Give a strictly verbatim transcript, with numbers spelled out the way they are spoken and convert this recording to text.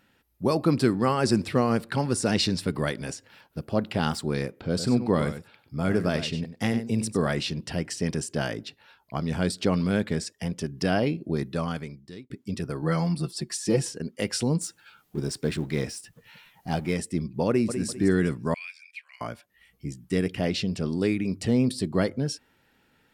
Welcome to Rise and Thrive Conversations for Greatness, the podcast where personal, personal growth, growth, motivation, motivation and inspiration take center stage. I'm your host, John Merkus, and today we're diving deep into the realms of success and excellence with a special guest. Our guest embodies the spirit of Rise and Thrive, his dedication to leading teams to greatness,